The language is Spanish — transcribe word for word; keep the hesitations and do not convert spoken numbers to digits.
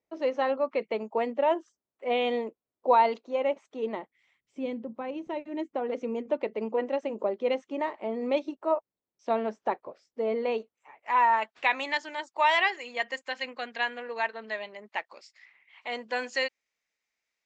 Pues, es algo que te encuentras en cualquier esquina. Si en tu país hay un establecimiento que te encuentras en cualquier esquina, en México son los tacos, de ley. Ah, caminas unas cuadras y ya te estás encontrando un lugar donde venden tacos. Entonces